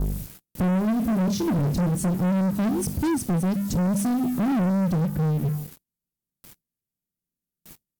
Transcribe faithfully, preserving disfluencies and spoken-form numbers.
For more information about Thompson Online Funds, please visit thompson online dot com.